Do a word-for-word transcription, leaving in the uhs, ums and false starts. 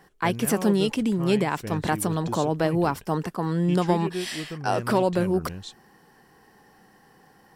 Aj keď sa to niekedy nedá v tom pracovnom kolobehu a v tom takom novom kolobehu,